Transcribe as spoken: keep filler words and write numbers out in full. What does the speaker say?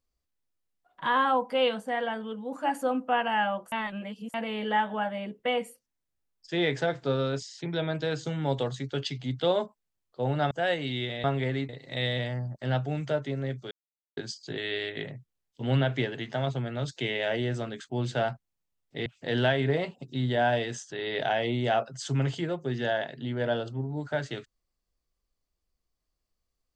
Ah, ok, o sea, las burbujas son para oxigenar el agua del pez. Sí, exacto. Es, simplemente es un motorcito chiquito con una mata y eh, manguerita eh, en la punta tiene pues este como una piedrita más o menos que ahí es donde expulsa eh, el aire y ya este ahí ah, sumergido pues ya libera las burbujas y